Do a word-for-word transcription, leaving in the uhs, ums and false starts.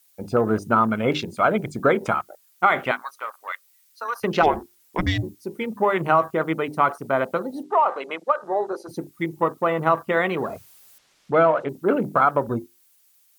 until this nomination. So I think it's a great topic. All right, John, let's go for it. So listen, John, I mean, Supreme Court in healthcare, everybody talks about it, but just broadly, I mean, what role does the Supreme Court play in healthcare anyway? Well, it really probably